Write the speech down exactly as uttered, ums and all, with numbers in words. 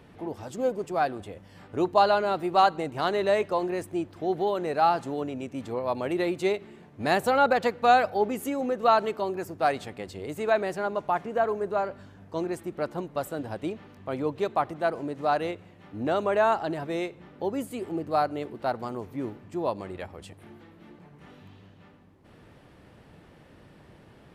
હજુ એ ગૂંચવાયેલું છે। રૂપાલાના વિવાદને ધ્યાને લઈ કોંગ્રેસની થોભો અને રાહ જોવાની નીતિ જોવા મળી રહી છે। મહેસાણા બેઠક પર ઓબીસી ઉમેદવારને કોંગ્રેસ ઉતારી શકે છે। એ સિવાય મહેસાણામાં પાટીદાર ઉમેદવાર કોંગ્રેસની પ્રથમ પસંદ હતી, પણ યોગ્ય પાટીદાર ઉમેદવારે ન મળ્યા અને હવે ઓબીસી ઉમેદવારને ઉતારવાનો વ્યૂહ જોવા મળી રહ્યો છે।